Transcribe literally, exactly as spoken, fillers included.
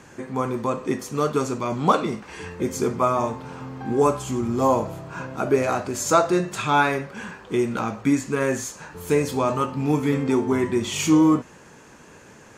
money, but it's not just about money. It's about what you love. I mean, at a certain time in our business, things were not moving the way they should.